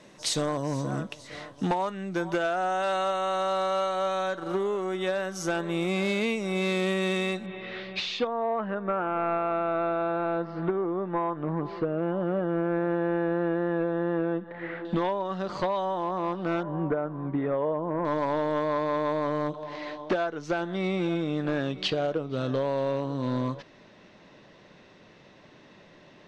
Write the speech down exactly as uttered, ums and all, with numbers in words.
چاک مانده در روی زمین، شاه مظلومان حسین. نوح خوانندم بیا در زمین کربلا.